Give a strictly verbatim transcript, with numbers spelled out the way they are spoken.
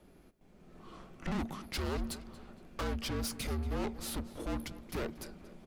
Look, George, I just cannot support that.